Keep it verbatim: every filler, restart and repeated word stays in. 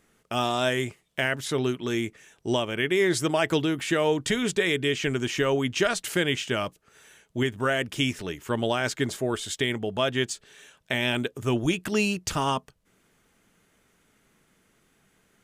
I absolutely love it. It is the Michael Duke Show, Tuesday edition of the show. We just finished up with Brad Keithley from Alaskans for Sustainable Budgets and the weekly top